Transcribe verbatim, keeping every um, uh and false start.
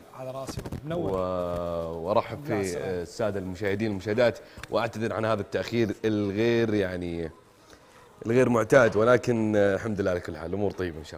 على راسي منور. وارحب في الساده المشاهدين والمشاهدات، واعتذر عن هذا التاخير الغير يعني الغير معتاد، ولكن الحمد لله على كل حال الامور طيبه ان شاء الله.